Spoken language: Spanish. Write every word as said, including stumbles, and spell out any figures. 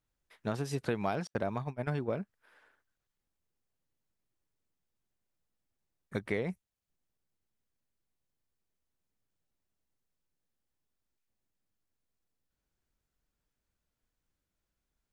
No sé si estoy mal, será más o menos igual. Ok.